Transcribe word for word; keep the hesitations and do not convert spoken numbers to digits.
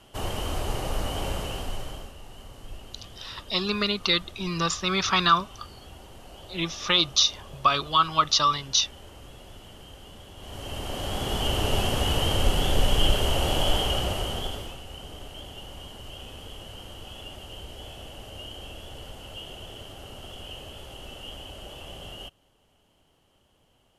Eliminated in the semi-final rephrase by one word challenge.